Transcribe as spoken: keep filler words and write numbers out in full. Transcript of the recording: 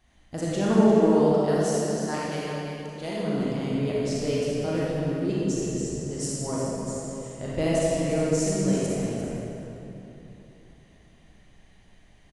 As a general rule, Ellison does not get genuinely angry at mistakes and other human weaknesses in his subordinates. At best, he merely simulates anger.